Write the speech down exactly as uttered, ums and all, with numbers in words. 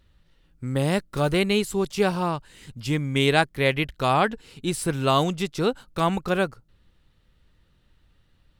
में कदें नेईं सोचेआ हा जे मेरा क्रैडिट कार्ड इस लाउंज च कम्म करग!